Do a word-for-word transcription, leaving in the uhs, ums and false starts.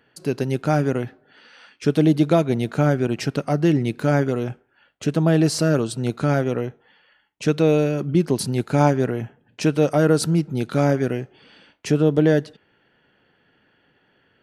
Это не каверы. Что-то Леди Гага не каверы. Что-то Адель не каверы. Что-то Майли Сайрус не каверы. Что-то Битлз не каверы. Что-то Аэросмит не каверы. Что-то, блядь,